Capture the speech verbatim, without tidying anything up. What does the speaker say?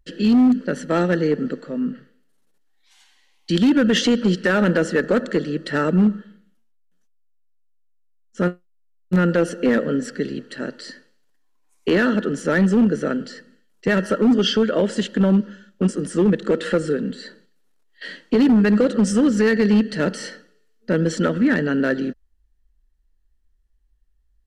ihn das wahre Leben bekommen. Die Liebe besteht nicht darin, dass wir Gott geliebt haben, sondern dass er uns geliebt hat. Er hat uns seinen Sohn gesandt. Der hat unsere Schuld auf sich genommen und uns so mit Gott versöhnt. Ihr Lieben, wenn Gott uns so sehr geliebt hat, dann müssen auch wir einander lieben.